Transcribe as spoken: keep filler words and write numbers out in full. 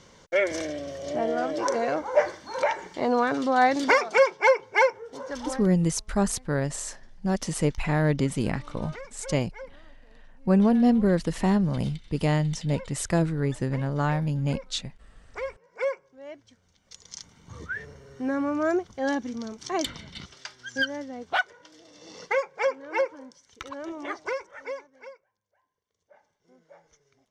And one blind boy. We're in this prosperous, not to say paradisiacal, state, when one member of the family began to make discoveries of an alarming nature.